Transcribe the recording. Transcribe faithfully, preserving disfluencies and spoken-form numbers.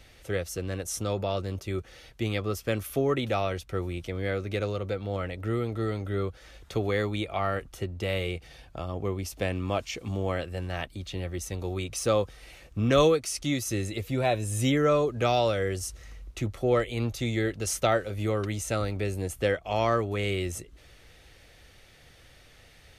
thrifts, and then it snowballed into being able to spend forty dollars per week, and we were able to get a little bit more, and it grew and grew and grew to where we are today, uh, where we spend much more than that each and every single week. So no excuses. If you have zero dollars to pour into your the start of your reselling business, there are ways.